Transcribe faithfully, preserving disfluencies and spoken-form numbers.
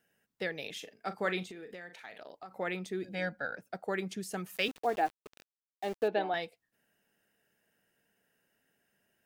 their nation, according to their title, according to their birth, according to some fate or death. And so then, like,